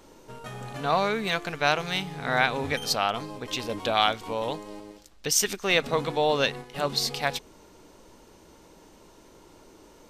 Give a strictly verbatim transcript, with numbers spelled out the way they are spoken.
No, you're not going to battle me? Alright, we'll get this item, which is a dive ball. Specifically a Pokeball that helps catch...